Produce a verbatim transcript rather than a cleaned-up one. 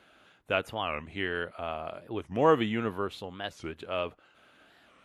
That's why I'm here uh, with more of a universal message of